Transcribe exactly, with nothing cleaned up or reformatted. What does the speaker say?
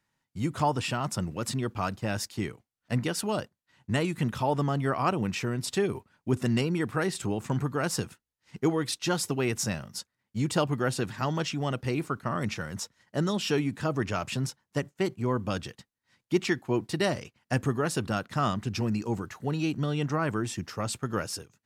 You call the shots on what's in your podcast queue. And guess what? Now you can call them on your auto insurance too with the Name Your Price tool from Progressive. It works just the way it sounds. You tell Progressive how much you want to pay for car insurance, and they'll show you coverage options that fit your budget. Get your quote today at Progressive dot com to join the over twenty-eight million drivers who trust Progressive.